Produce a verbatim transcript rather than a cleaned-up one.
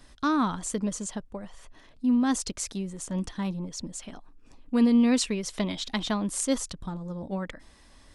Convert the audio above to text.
"Ah," said Missus Hepworth, "you must excuse this untidiness, Miss Hale. When the nursery is finished, I shall insist upon a little order."